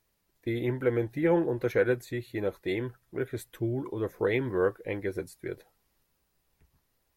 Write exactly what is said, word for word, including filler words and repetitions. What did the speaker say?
Die Implementierung unterscheidet sich je nachdem, welches Tool oder Framework eingesetzt wird.